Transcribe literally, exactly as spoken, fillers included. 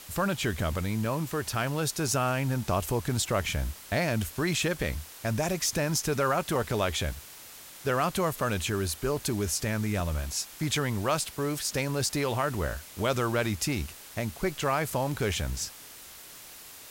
Furniture company known for timeless design and thoughtful construction, and free shipping, and that extends to their outdoor collection. Their outdoor furniture is built to withstand the elements, featuring rust-proof stainless steel hardware, weather-ready teak, and quick-dry foam cushions.